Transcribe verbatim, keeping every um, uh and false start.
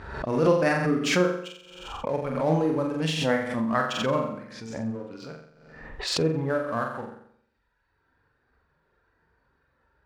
A little bamboo church, open only when the missionary from Archidona makes his annual visit, stood near our court.